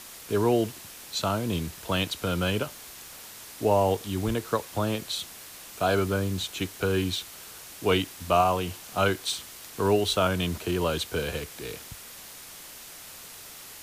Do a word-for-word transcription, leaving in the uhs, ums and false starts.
They're all sown in plants per metre, while your winter crop plants, faba beans, chickpeas, wheat, barley, oats, are all sown in kilos per hectare.